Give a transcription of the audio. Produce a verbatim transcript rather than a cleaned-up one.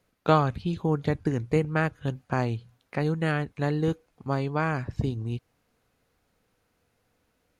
ก่อนที่คุณจะตื่นเต้นมากเกินไป กรุณาระลึกไว้ว่าสิ่งนี้